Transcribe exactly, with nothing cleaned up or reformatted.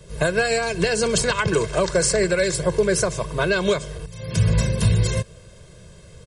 هذايا لازم مش نعملوه. هاكا السيد رئيس الحكومة يصفق معناها موافق.